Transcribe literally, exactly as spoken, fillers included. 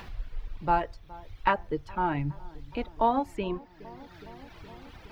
But at the time, it all seemed